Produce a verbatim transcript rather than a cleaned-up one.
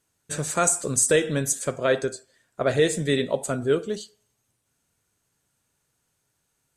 verfasst und Statements verbreitet, aber helfen wir den Opfern wirklich?